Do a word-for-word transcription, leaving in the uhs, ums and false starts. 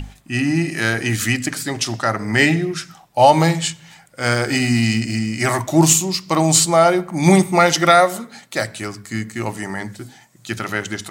e uh, evita que se tenham que deslocar meios, homens uh, e, e, e recursos para um cenário muito mais grave, que é aquele que, que obviamente, que através deste